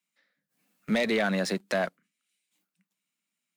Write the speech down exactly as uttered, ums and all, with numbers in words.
median ja sitten